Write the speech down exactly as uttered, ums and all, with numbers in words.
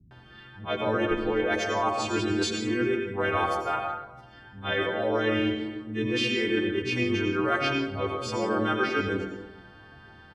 I've already deployed extra officers in this community right off the bat. I've already initiated a change in direction of some of our membership, and